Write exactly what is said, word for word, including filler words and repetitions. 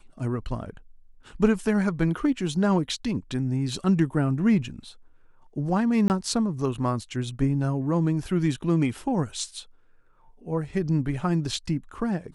I replied. "But if there have been creatures now extinct in these underground regions, why may not some of those monsters be now roaming through these gloomy forests, or hidden behind the steep crags?"